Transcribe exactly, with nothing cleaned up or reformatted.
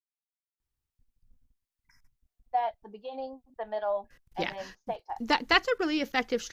That the beginning, the middle, and yeah. then state time. That that's a really effective